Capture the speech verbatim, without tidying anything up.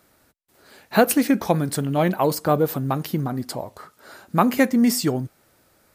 Herzlich willkommen zu einer neuen Ausgabe von Monkey Money Talk. Monkey hat die Mission,